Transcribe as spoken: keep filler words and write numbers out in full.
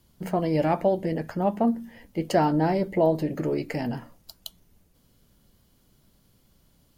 Fan in ierappel binne knoppen dy't ta in nije plant útgroeie kinne.